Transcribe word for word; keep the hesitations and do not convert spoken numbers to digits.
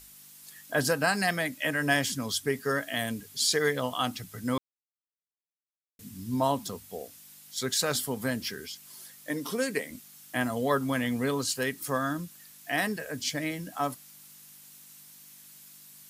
As a dynamic international speaker and serial entrepreneur, multiple successful ventures, including an award-winning real estate firm and a chain of